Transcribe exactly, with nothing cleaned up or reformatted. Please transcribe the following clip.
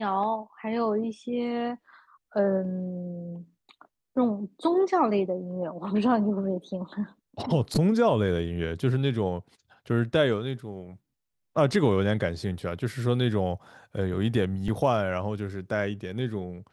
谣，还有一些，嗯，这种宗教类的音乐，我不知道你会不会听。哦，宗教类的音乐，就是那种，就是带有那种啊，这个我有点感兴趣啊，就是说那种呃，有一点迷幻，然后就是带一点那种